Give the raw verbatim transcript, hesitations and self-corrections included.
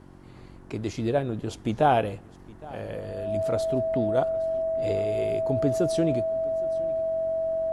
che decideranno di ospitare eh, l'infrastruttura, eh, compensazioni che